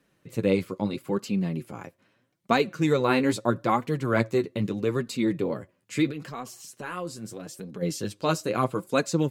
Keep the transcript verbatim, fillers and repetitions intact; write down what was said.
today for only fourteen ninety-five. Bite Clear aligners are doctor-directed and delivered to your door. Treatment costs thousands less than braces, plus they offer flexible